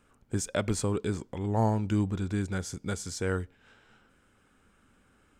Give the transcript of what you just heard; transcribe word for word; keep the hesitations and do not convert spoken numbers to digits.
This episode is long due, but it is necessary.